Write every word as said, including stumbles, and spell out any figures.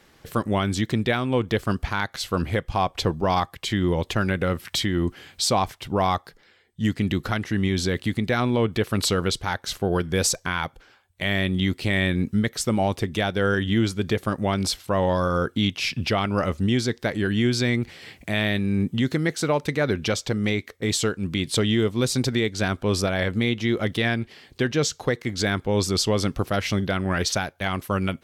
different ones. You can download different packs from hip hop to rock to alternative to soft rock. You can do country music. You can download different service packs for this app, and you can mix them all together, use the different ones for each genre of music that you're using, and you can mix it all together just to make a certain beat. So you have listened to the examples that I have made you. Again, they're just quick examples. This wasn't professionally done where I sat down for an